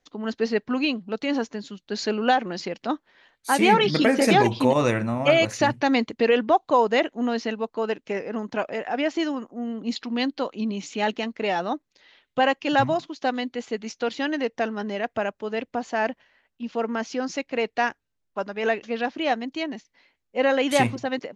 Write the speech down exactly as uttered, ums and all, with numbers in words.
como una especie de plugin, lo tienes hasta en su tu celular, ¿no es cierto? Había Sí, me origi- parece se que es el había originado. vocoder, ¿no? Algo así. Exactamente, pero el vocoder, uno es el vocoder que era un tra- eh, había sido un, un instrumento inicial que han creado para que la Ujú. voz justamente se distorsione de tal manera para poder pasar información secreta cuando había la Guerra Fría, ¿me entiendes? Era la idea Sí. justamente